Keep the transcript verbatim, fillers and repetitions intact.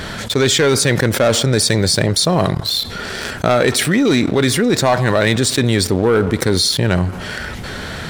So they share the same confession, they sing the same songs. Uh, it's really, what he's really talking about, and he just didn't use the word because, you know,